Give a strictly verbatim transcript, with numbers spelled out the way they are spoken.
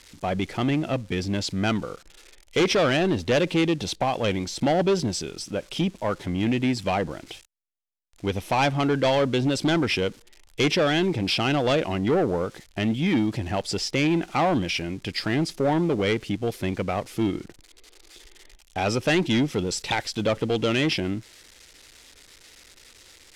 by becoming a business member. H R N is dedicated to spotlighting small businesses that keep our communities vibrant. With a five hundred dollars business membership, H R N can shine a light on your work, and you can help sustain our mission to transform the way people think about food. As a thank you for this tax-deductible donation,